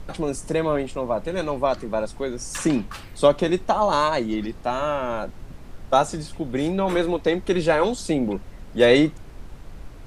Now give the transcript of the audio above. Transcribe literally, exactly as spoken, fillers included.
Batman extremamente novato. Ele é novato em várias coisas? Sim. Só que ele tá lá e ele tá, tá se descobrindo ao mesmo tempo que ele já é um símbolo. E aí